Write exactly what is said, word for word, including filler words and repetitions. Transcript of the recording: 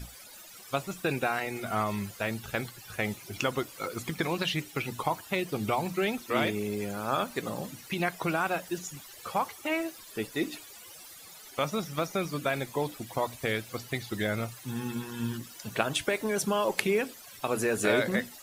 Was ist denn dein, ähm, dein Trendgetränk? Ich glaube, es gibt den Unterschied zwischen Cocktails und Longdrinks, right? Ja, genau. Pina Colada ist ein Cocktail? Richtig. Was ist, was sind so deine Go-To-Cocktails? Was trinkst du gerne? Mm, Planschbecken ist mal okay, aber sehr selten. Äh,